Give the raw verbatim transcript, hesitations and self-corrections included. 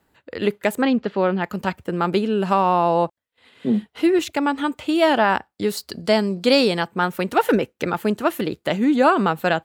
lyckas man inte få den här kontakten man vill ha och mm. hur ska man hantera just den grejen att man får inte vara för mycket, man får inte vara för lite. Hur gör man för att